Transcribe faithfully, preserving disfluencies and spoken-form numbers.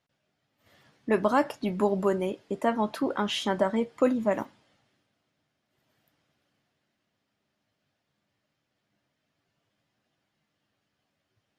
Le Braque du Bourbonnais est avant tout un chien d'arrêt polyvalent.